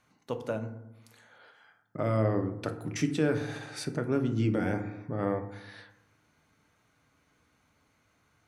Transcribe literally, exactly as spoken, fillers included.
top ten? Uh, tak určitě se takhle vidíme. Uh,